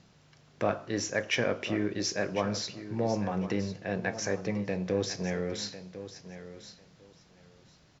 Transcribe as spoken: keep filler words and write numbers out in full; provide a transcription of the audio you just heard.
but its actual appeal is at once more mundane and exciting than those scenarios.